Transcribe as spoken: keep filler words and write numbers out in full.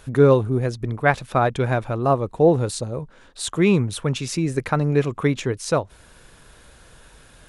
A girl who has been gratified to have her lover call her so screams when she sees the cunning little creature itself.